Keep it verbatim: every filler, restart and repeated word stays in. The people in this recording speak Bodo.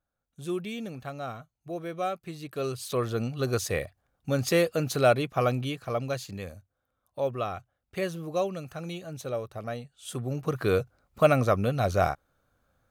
जुदि नोंथाङा बबेबा फिजिकेल स्टोरजों लोगोसे मोनसे ओनसोलारि फालांगि खालामगासिनो, अब्ला फेसबुकआव नोंथांनि ओनसोलाव थानाय सुबुंफोरखो फोनांजाबनो नाजा।